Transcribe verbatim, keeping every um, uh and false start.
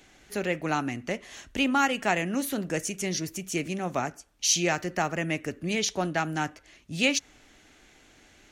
regulamente, primarii care nu sunt găsiți în justiție vinovați și atâta vreme cât nu ești condamnat, ești